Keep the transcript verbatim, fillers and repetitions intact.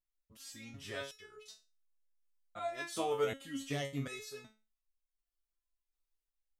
obscene gestures. Uh, Ed Sullivan accused Jackie Mason